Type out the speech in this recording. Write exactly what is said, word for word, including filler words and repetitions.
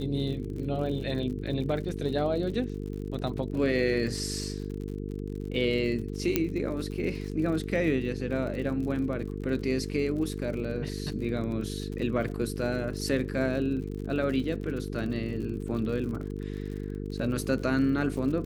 ¿Y ni no en, en, el, en el barco estrellado hay ollas? ¿O tampoco? Pues... Eh, sí, digamos que digamos que hay ollas, era, era un buen barco, pero tienes que buscarlas, digamos, el barco está cerca al, a la orilla, pero está en el fondo del mar. O sea, no está tan al fondo,